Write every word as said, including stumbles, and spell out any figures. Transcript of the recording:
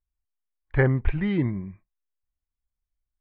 Templin